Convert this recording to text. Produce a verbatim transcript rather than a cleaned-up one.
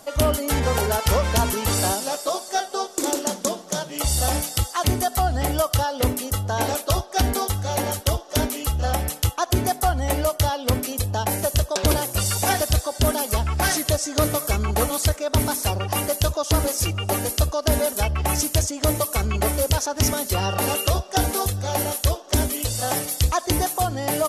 Llegó lindo de la tocadita. La toca, toca, la tocadita. A ti te pone loca, loquita. La toca, toca, la tocadita. A ti te pone loca, loquita. Te toco por aquí, te toco por allá. Si te sigo tocando no sé qué va a pasar. Te toco suavecito, te toco de verdad. Si te sigo tocando te vas a desmayar. La toca, toca, la tocadita. A ti te pone loca.